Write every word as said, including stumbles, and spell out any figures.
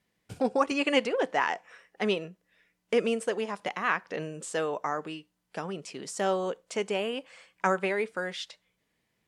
what are you going to do with that? I mean, it means that we have to act. And so are we going to? So today, our very first